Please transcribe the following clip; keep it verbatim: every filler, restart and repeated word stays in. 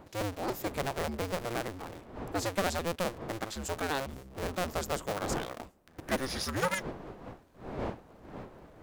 ¿Quién dice que no veo un vídeo del animal? Así que vas a YouTube, entras en su canal y entonces descubres algo. Pero si subió